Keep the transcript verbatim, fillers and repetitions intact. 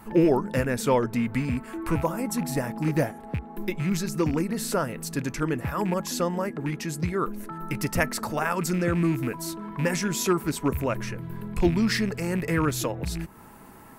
or N S R D B, provides exactly that. It uses the latest science to determine how much sunlight reaches the Earth. It detects clouds and their movements, measures surface reflection, pollution and aerosols,